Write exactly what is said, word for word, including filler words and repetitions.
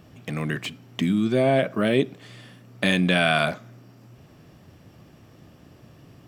in order to do that, right? And uh,